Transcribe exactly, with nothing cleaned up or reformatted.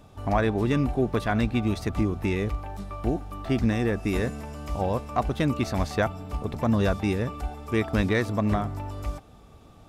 हमारे भोजन को पचाने की जो स्थिति होती है वो ठीक नहीं रहती है और अपचन की समस्या उत्पन्न हो जाती है। पेट में गैस बनना,